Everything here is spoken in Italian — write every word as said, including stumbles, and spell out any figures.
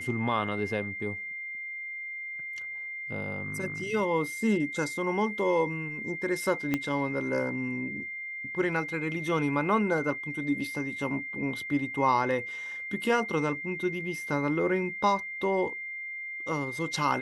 musulmana, ad esempio. Senti, Ehm, io sì, cioè sono molto mh, interessato, diciamo, dal, mh, pure in altre religioni, ma non dal punto di vista, diciamo, mh, spirituale, più che altro dal punto di vista del loro impatto, eh, sociale.